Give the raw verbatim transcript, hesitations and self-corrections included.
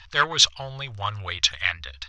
There was only one way to end it.